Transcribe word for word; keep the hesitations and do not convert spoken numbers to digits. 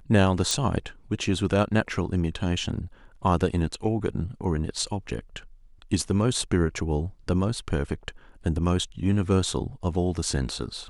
Now the sight, which is without natural imitation, either in its organ or in its object, is the most spiritual, the most perfect, and the most universal of all the senses.